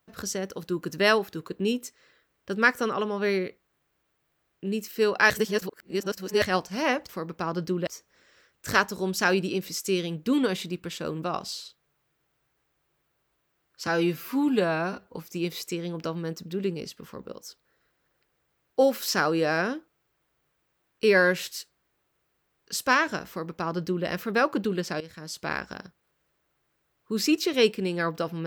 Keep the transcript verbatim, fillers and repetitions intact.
heb gezet. Of doe ik het wel of doe ik het niet. Dat maakt dan allemaal weer niet veel uit dat je dat geld hebt voor bepaalde doelen. Het gaat erom, zou je die investering doen als je die persoon was? Zou je voelen of die investering op dat moment de bedoeling is, bijvoorbeeld? Of zou je eerst sparen voor bepaalde doelen? En voor welke doelen zou je gaan sparen? Hoe ziet je rekening er op dat moment